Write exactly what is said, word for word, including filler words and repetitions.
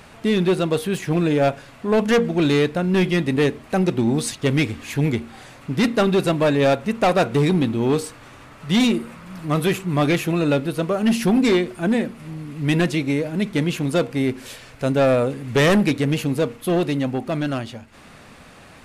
Tindu Zamba Swiss Shunglia, Lobje Bugule, Tanugan Dinde, Tangadus, Yamik, Shungi. Did Tandu Zambalia, did Tata Degmindos, di Manzush Magashung Labdu Zamba, and Shungi, and Minajigi, and Kemishunzapki, Tanda Ben Kemishunzap, so the Yamboka Menasha.